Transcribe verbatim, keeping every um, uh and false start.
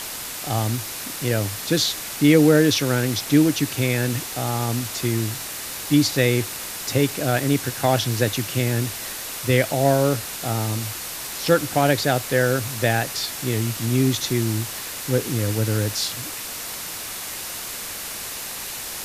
Um, you know, just be aware of your surroundings. Do what you can um, to be safe. Take uh, any precautions that you can. There are um, certain products out there that you know you can use to, you know, whether it's